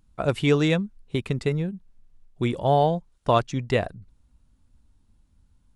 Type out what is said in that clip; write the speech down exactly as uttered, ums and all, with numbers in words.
of helium," he continued. "We all thought you dead."